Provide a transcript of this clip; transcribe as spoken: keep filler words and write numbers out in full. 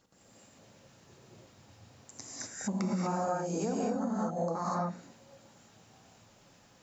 убивая еву наока.